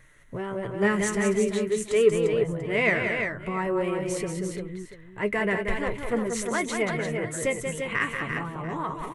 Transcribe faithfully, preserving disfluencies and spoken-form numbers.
Well, at last I reached the stable, and there, by way of salute, I got a pelt from a sledgehammer that sent me half a mile off.